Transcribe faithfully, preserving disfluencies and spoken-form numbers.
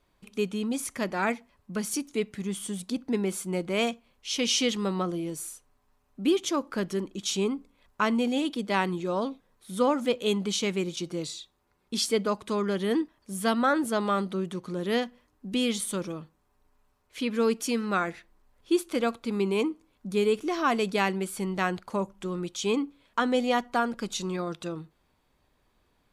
beklediğimiz kadar basit ve pürüzsüz gitmemesine de şaşırmamalıyız. Birçok kadın için anneliğe giden yol zor ve endişe vericidir. İşte doktorların zaman zaman duydukları bir soru. Fibroidim var. Histerektominin gerekli hale gelmesinden korktuğum için ameliyattan kaçınıyordum.